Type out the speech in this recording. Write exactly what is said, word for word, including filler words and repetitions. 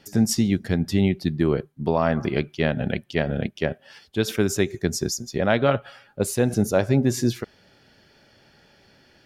Consistency, you continue to do it blindly again and again and again, just for the sake of consistency. And I got a sentence, I think this is from